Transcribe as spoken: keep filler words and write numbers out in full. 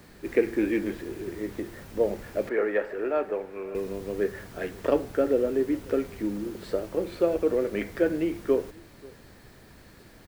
Quelques-unes, bon, a priori a celle-là, dont on avait ai trauca della levita al chiuso, sarò sarò la meccanico.